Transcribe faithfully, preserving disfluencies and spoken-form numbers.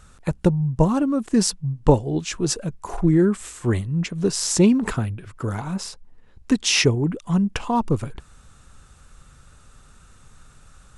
At the bottom of this bulge was a queer fringe of the same kind of grass that showed on top of it.